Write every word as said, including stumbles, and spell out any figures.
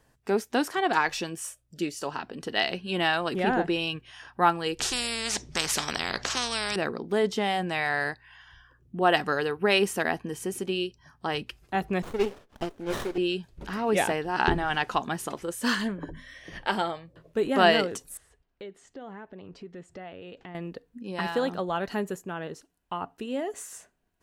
Those, those kind of actions do still happen today, you know, like yeah. people being wrongly accused based on their color, their religion, their whatever, their race, their ethnicity, like ethnicity, ethnicity. I always yeah. say that. I know, and I caught myself this time. um, but yeah, but, no, it's, it's still happening to this day, and yeah. I feel like a lot of times it's not as obvious.